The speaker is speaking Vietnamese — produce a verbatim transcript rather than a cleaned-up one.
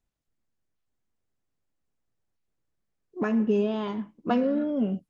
Băng kìa, băng.